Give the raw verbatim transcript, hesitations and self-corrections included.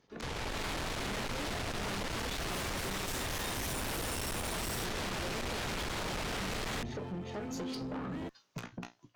Unverzichtbar.